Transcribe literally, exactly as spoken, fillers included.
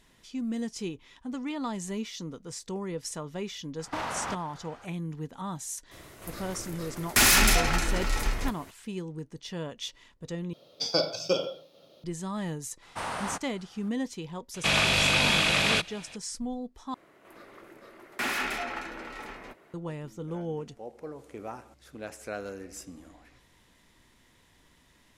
Humility and the realization that the story of salvation does not start or end with us. The person who is not humble, he said, cannot feel with the church, but only desires. Instead, humility helps us understand that we're just a small part of the way of the Lord.